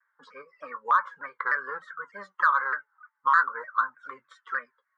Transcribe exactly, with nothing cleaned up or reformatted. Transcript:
A watchmaker lives with his daughter, Margaret, on Fleet Street.